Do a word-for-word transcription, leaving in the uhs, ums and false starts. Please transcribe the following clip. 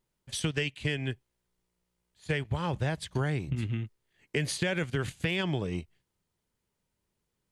so they can say, wow, that's great. Mm-hmm. Instead of their family